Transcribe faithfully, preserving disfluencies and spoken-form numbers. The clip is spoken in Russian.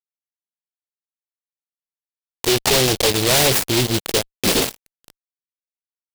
Прикольно, как знаешь, видите.